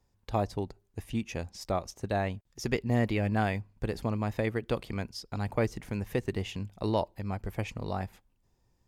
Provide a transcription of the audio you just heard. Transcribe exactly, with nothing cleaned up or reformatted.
titled The Future Starts Today. It's a bit nerdy, I know, but it's one of my favourite documents, and I quoted from the fifth edition a lot in my professional life.